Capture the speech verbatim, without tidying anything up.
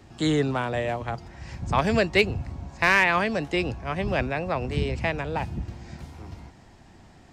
กินมาแล้วครับสอนให้เหมือนจริงใช่เอาให้เหมือนจริงเอาให้เหมือนทั้งสองทีแค่นั้นแหละ